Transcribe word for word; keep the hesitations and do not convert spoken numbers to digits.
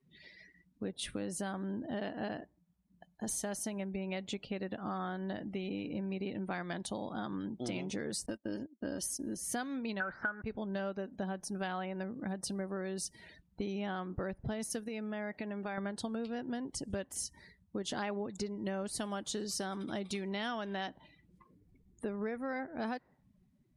which was um, a, a assessing and being educated on the immediate environmental um, mm-hmm. dangers that the, the some you know some people know that the Hudson Valley and the Hudson River is the um, birthplace of the American environmental movement, but which I w- didn't know so much as um, I do now, and that the river uh,